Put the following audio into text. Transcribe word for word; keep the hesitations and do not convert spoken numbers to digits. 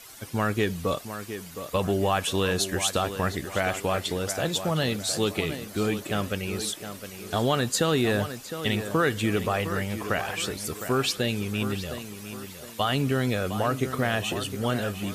Stock market, bu market bu bubble watch list or stock market crash watch list. I just want to just look at good companies. I want to tell you and encourage you to buy during a crash. That's the first thing you need to know. Buying during a market crash is one of the